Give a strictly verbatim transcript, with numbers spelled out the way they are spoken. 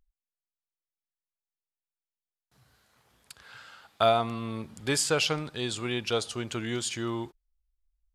Um, this session is really just to introduce you